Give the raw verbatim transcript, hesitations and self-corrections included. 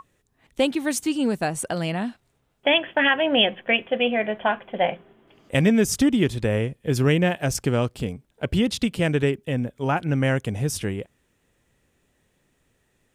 Thank you for speaking with us, Elena. Thanks for having me. It's great to be here to talk today. And in the studio today is Reina Esquivel King, a P H D candidate in Latin American history.